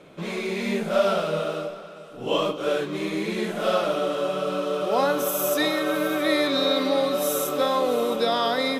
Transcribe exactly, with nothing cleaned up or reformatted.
وبنيها والسر المستودع